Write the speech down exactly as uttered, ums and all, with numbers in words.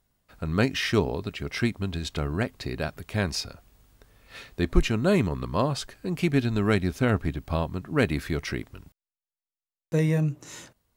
and make sure that your treatment is directed at the cancer. They put your name on the mask and keep it in the radiotherapy department ready for your treatment. They um,